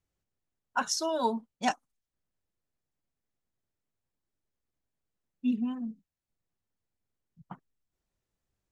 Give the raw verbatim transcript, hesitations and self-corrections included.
Ach so, ja. Mhm.